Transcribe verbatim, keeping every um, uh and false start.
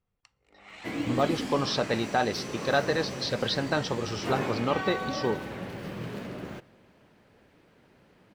Varios conos satelitales y cráteres se presentan sobre sus flancos norte y sur.